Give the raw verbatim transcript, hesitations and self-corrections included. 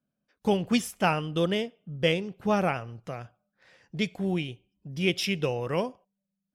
conquistandone ben quaranta, di cui dieci d'oro,